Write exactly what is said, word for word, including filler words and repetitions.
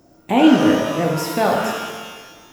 anger that was felt